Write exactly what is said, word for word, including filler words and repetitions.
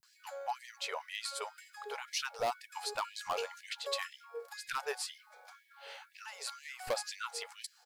Opowiem Ci o miejscu, które przed laty powstało z marzeń właścicieli, z tradycji, ale i z mojej fascynacji własną